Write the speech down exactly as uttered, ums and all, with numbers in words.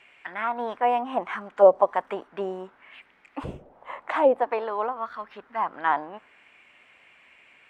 หน้านี้ก็ยังเห็นทำตัวปกติดี ใครจะไปรู้หรอกว่าเขาคิดแบบนั้น